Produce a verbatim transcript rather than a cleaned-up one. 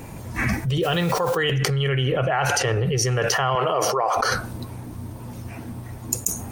The unincorporated community of Afton is in the town of Rock.